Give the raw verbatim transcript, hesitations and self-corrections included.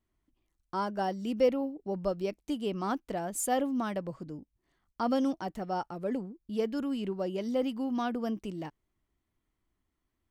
ಆಗ ಲಿಬೆರೊ ಒಬ್ಬ ವ್ಯಕ್ತಿಗೆ ಮಾತ್ರ ಸರ್ವ್ ಮಾಡಬಹುದು, ಅವನು ಅಥವಾ ಅವಳು ಎದುರು ಇರುವ ಎಲ್ಲರಿಗೂ ಮಾಡುವಂತಿಲ್ಲ.